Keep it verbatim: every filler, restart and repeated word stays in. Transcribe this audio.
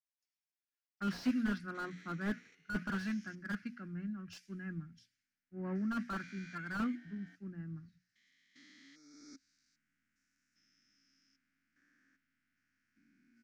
Els signes de l'alfabet representen gràficament els fonemes o a una part integral d'un fonema.